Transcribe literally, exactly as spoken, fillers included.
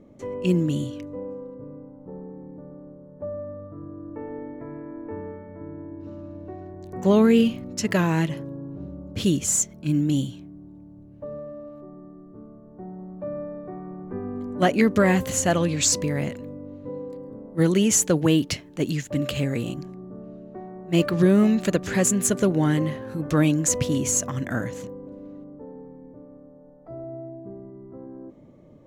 in me. Glory to God, peace in me. Let your breath settle your spirit. Release the weight that you've been carrying. Make room for the presence of the one who brings peace on earth.